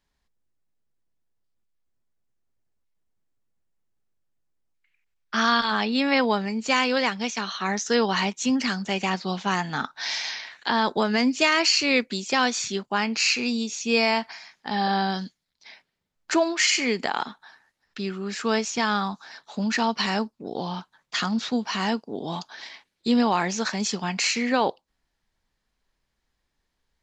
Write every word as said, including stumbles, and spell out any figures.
啊，因为我们家有两个小孩儿，所以我还经常在家做饭呢。呃，我们家是比较喜欢吃一些呃中式的，比如说像红烧排骨、糖醋排骨，因为我儿子很喜欢吃肉。